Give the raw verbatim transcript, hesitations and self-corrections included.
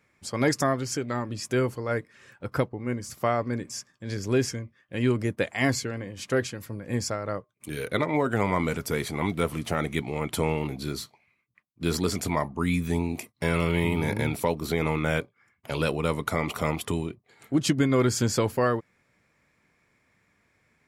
So next time, just sit down and be still for like a couple minutes, five minutes, and just listen, and you'll get the answer and the instruction from the inside out. Yeah, and I'm working on my meditation. I'm definitely trying to get more in tune and just just listen to my breathing, you know what I mean, mm-hmm. and, and focus in on that and let whatever comes, comes to it. What you been noticing so far?